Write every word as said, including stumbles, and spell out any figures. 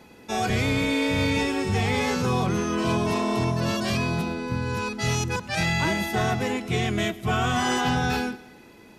Morir de dolor al saber que me falta